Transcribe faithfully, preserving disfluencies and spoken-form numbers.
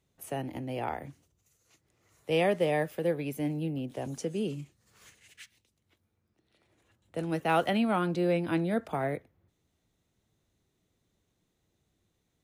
Son, and they are. They are there for the reason you need them to be. Then without any wrongdoing on your part,